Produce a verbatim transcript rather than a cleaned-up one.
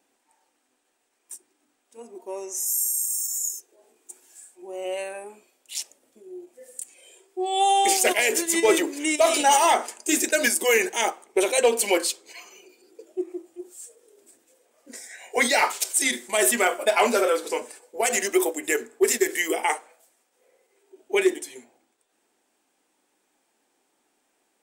Just because, well, oh, it's too much. Talk now, ah, this time is going, ah, but I don't too much. Oh yeah, see, my see, my father. I want to ask this question. Why did you break up with them? What did they do you? Ah, what did they do to you?